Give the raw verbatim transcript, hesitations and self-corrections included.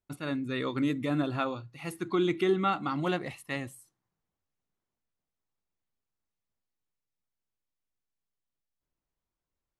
مثلا زي اغنيه جانا الهوى، تحس كل كلمه معموله باحساس.